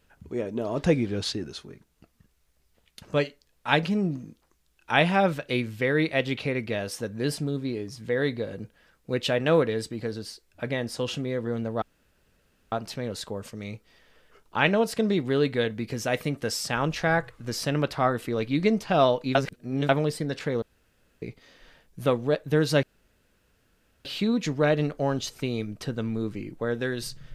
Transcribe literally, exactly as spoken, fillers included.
Yeah, no, I'll take you to go see it this week. But I can, I have a very educated guess that this movie is very good, which I know it is because it's, again, social media ruined the Rotten Tomatoes score for me. I know it's going to be really good because I think the soundtrack, the cinematography, like you can tell, even I've only seen the trailer, the re- there's a huge red and orange theme to the movie where there's